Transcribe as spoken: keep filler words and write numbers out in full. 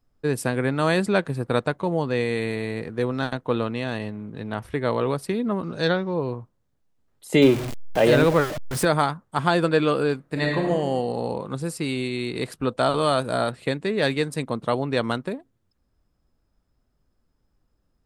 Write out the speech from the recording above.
De sangre no es la que se trata como de, de una colonia en, en África o algo así, no, era algo, Sí, ahí era en... algo parecido, ajá, ajá, y donde lo eh, tenían como, no sé si explotado a, a gente y alguien se encontraba un diamante.